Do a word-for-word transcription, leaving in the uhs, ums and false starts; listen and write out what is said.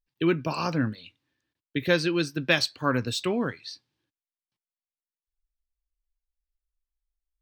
It would bother me because it was the best part of the stories.